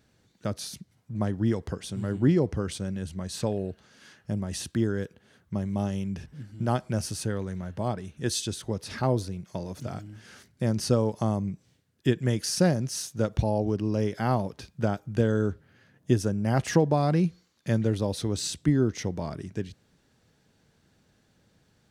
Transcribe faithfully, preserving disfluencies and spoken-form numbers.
that's my real person. Mm-hmm. My real person is my soul and my spirit, my mind, mm-hmm. not necessarily my body. It's just what's housing all of that. Mm-hmm. And so um, it makes sense that Paul would lay out that there is a natural body and there's also a spiritual body that he